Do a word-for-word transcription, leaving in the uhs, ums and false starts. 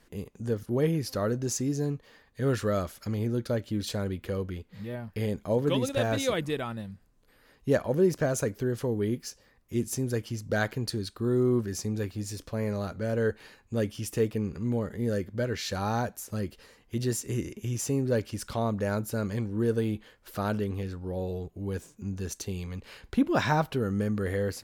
the way he started the season, it was rough. I mean, he looked like he was trying to be Kobe. Yeah. And over Go these look at past, that video I did on him. Yeah, over these past like three or four weeks, it seems like he's back into his groove. It seems like he's just playing a lot better. Like he's taking more, you know, like better shots. Like he just, he, he seems like he's calmed down some and really finding his role with this team. And people have to remember Harrison